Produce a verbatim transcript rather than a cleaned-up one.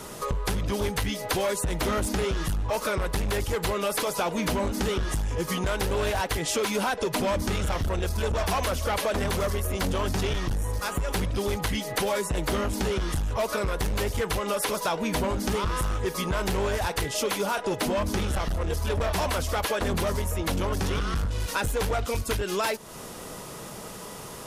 We doing big boys and girls things. All kind of things they can run us cause how we run things. If you not know it, I can show you how to bob things. I'm from the flavor, all my strapper and wearing Saint John jeans. I said we doing big boys and girls things. All kind of things they can run us cause how we run things. If you not know it, I can show you how to bob things. I'm from the flavor, all my strapper and wearing Saint John jeans. I said welcome to the life.